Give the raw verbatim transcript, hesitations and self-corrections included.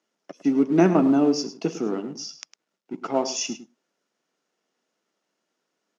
She would never notice a difference because she